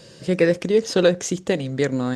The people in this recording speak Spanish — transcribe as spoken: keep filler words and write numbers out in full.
Que, que describe que solo existe en invierno.